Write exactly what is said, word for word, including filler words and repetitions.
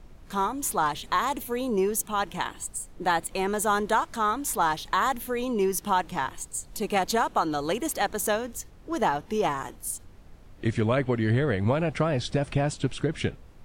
com slash ad-free news podcasts. That's amazon.com slash ad-free news podcasts to catch up on the latest episodes without the ads. If you like what you're hearing, why not try a StephCast subscription?